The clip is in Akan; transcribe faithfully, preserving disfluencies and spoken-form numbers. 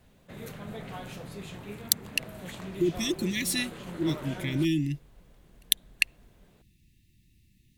Open Kumasi wa Nkramamu.